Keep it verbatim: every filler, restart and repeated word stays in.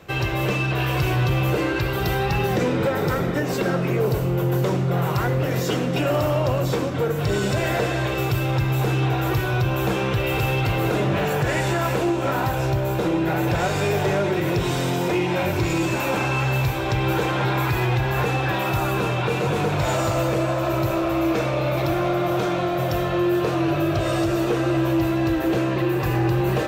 Nunca antes la vio, nunca antes sintió su perfume. Una estrella fugaz, una tarde de abril y la vida.